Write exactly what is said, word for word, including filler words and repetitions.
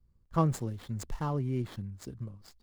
Consolations, palliations at most.